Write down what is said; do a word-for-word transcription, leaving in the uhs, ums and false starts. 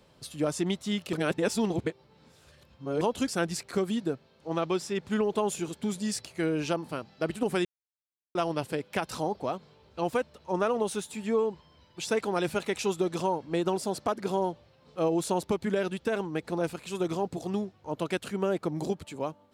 studio assez mythique, le grand truc, c'est un disque Covid. On a bossé plus longtemps sur tout ce disque que jamais. Enfin, d'habitude, on fait des. Là, on a fait quatre ans, quoi. En fait, en allant dans ce studio, je savais qu'on allait faire quelque chose de grand, mais dans le sens pas de grand, euh, au sens populaire du terme, mais qu'on allait faire quelque chose de grand pour nous, en tant qu'être humain et comme groupe, tu vois.